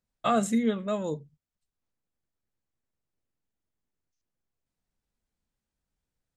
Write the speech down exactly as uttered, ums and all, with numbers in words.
Ah, sí, ¿verdad, po?